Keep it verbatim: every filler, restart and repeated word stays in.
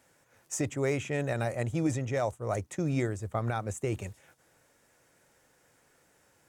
situation, and I, and he was in jail for like two years, if I'm not mistaken.